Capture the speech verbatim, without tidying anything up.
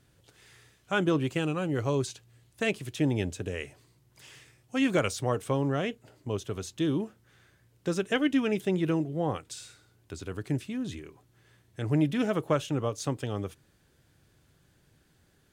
I'm Bill Buchanan. I'm your host. Thank you for tuning in today. Well, you've got a smartphone, right? Most of us do. Does it ever do anything you don't want? Does it ever confuse you? And when you do have a question about something on the